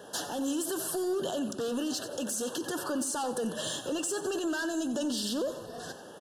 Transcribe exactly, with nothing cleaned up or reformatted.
And he's the food and beverage executive consultant. En ek sit met die man en ek dink, joh,